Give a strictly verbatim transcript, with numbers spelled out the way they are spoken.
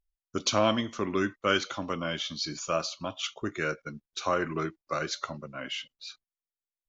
The timing for loop-based combinations is thus much quicker than toe loop-based combinations.